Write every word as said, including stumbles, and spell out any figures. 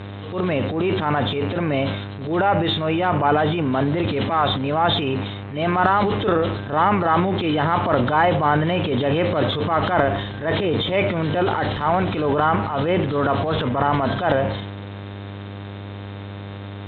में कुड़ी थाना क्षेत्र में गुड़ा बिश्नोइया बालाजी मंदिर के पास निवासी नेमाराम पुत्र राम रामू के यहां पर गाय बांधने के जगह पर छुपाकर रखे छह क्विंटल अट्ठावन किलोग्राम अवैध डोडा पोस्ट बरामद कर